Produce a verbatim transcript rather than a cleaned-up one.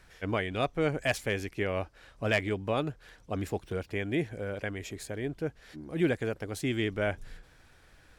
Mai nap ezt fejezi ki a, a legjobban, ami fog történni, reménység szerint. A gyülekezetnek a szívébe